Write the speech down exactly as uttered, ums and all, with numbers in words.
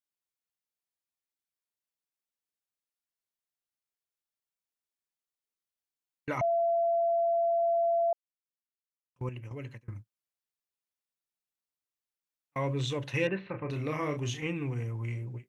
لا، هو اللي هو اللي كاتبها. اه بالظبط، هي لسه فاضل لها جزئين و... و...